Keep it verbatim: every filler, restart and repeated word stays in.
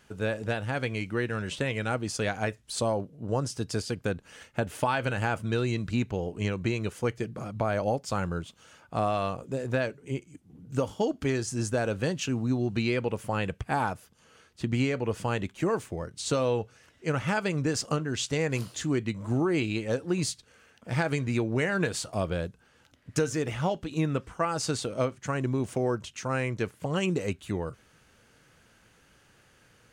that, that having a greater understanding, and obviously I, I saw one statistic that had five and a half million people, you know, being afflicted by, by Alzheimer's. Uh, that, that it, the hope is is that eventually we will be able to find a path to be able to find a cure for it. So, you know, having this understanding to a degree, at least having the awareness of it, does it help in the process of trying to move forward to trying to find a cure?